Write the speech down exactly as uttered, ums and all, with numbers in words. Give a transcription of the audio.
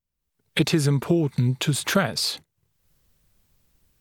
It is important to stress